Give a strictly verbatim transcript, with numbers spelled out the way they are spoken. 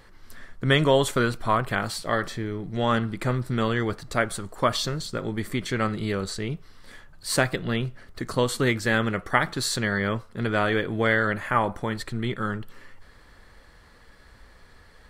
The main goals for this podcast are to, one, become familiar with the types of questions that will be featured on the E O C. Secondly, to closely examine a practice scenario and evaluate where and how points can be earned.